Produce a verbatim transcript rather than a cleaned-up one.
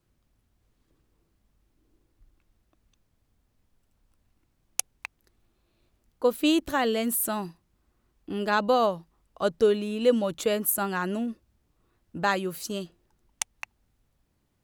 Kofi tralɛ nsɔ̂ nga bɔ̂ ɔ̀tòli le mɔ̀twɛ̂ nsɔ̂ ŋa nû mba yǒ fyɛ́.